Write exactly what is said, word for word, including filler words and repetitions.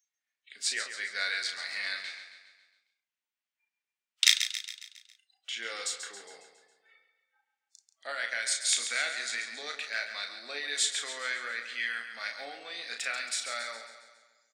You can see how big that is in my hand. Just cool. Alright guys, so that is a look at my latest toy right here. My only Italian style